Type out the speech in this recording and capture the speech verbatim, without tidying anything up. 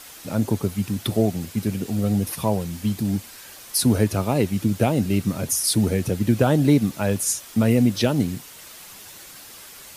angucke, wie du Drogen, wie du den Umgang mit Frauen, wie du Zuhälterei, wie du dein Leben als Zuhälter, wie du dein Leben als Miami Gianni